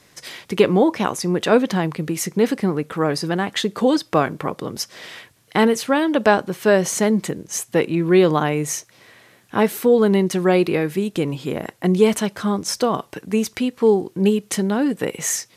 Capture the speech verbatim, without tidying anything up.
to get more calcium, which over time can be significantly corrosive and actually cause bone problems. And it's round about the first sentence that you realise, I've fallen into radio vegan here, and yet I can't stop. These people need to know this.